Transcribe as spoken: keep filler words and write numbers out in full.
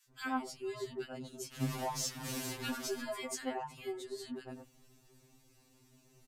那也是因为日本的疫情的关系，所以不知道在这两天就是日本的